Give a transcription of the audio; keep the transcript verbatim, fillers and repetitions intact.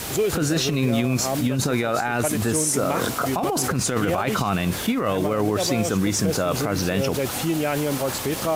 positioning Yoon, Yoon Suk-yeol as this uh, almost conservative icon and hero, where we're seeing some recent uh, presidential